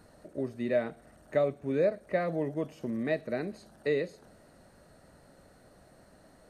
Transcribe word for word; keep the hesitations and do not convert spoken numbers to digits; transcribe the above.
us dirà que el poder que ha volgut sotmetre'ns és